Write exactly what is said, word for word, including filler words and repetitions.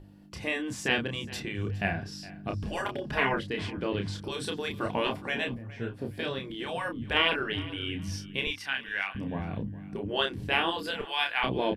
ten seventy-two S, a portable power station built exclusively for off-grid adventure, fulfilling your battery needs anytime you're out in the wild. The one thousand watt Outlaw